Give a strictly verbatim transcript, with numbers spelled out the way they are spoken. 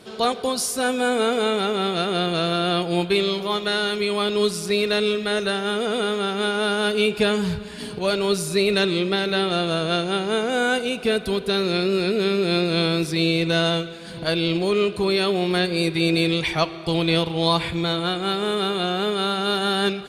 تشقق السماء بالغمام ونزل الملائكة ونزل الملائكة تنزيلا الملك يومئذ الحق للرحمن